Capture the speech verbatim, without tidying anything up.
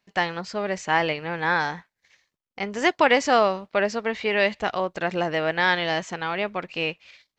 tan no sobresalen, no nada. Entonces por eso, por eso prefiero estas otras, las de banano y la de zanahoria, porque